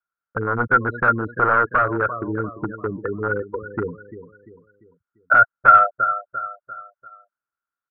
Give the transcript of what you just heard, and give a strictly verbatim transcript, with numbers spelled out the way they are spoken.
Al momento en que se anunció la OPA había subido un cincuenta y nueve por ciento. Hasta